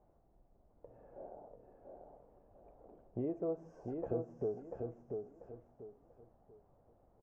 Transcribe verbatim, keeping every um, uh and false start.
Jesus, Jesus Christus, Christus, Christus.